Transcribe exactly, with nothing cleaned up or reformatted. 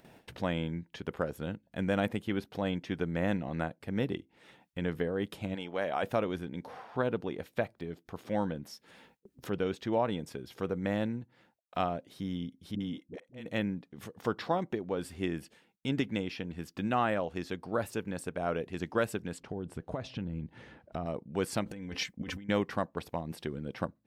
plain to the president. And then I think he was plain to the men on that committee in a very canny way. I thought it was an incredibly effective performance for those two audiences. For the men, uh, he he and, and for, for Trump, it was his indignation, his denial, his aggressiveness about it, his aggressiveness towards the questioning uh, was something which which we know Trump responds to and that Trump